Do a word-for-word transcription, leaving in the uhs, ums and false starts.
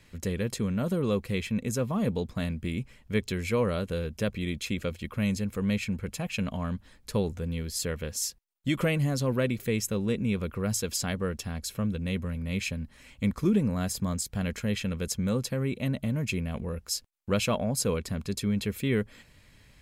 Data to another location is a viable plan B, Viktor Zhora, the deputy chief of Ukraine's information protection arm, told the news service. Ukraine has already faced a litany of aggressive cyber attacks from the neighboring nation, including last month's penetration of its military and energy networks. Russia also attempted to interfere